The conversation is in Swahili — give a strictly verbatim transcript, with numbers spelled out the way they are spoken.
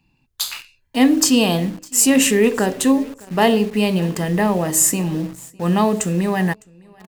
M T N sio shirika tu bali pia ni mtandao wa simu unaotumiwa na